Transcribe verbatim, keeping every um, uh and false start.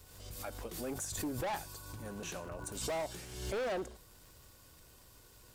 I put links to that in the show notes as well. And